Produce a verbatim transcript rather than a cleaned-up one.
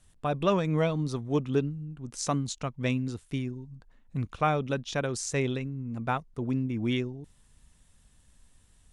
By blowing realms of woodland, with sun-struck veins of field, and cloud-led shadows sailing about the windy wheel.